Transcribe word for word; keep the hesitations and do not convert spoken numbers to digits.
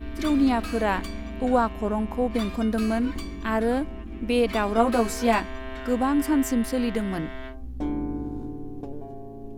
रौनियाफोरा औवा खरंखौ बेंखनदोंमोन आरो बे दावराव दावसिया गोबां सानसिम सोलिदोंमोन।